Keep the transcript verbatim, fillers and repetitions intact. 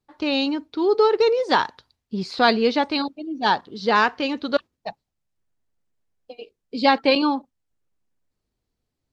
tenho tudo organizado. Isso ali eu já tenho organizado. Já tenho tudo organizado. Já tenho.